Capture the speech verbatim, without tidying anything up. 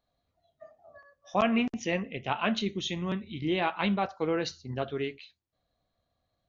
Joan nintzen eta hantxe ikusi nuen ilea hainbat kolorez tindaturik.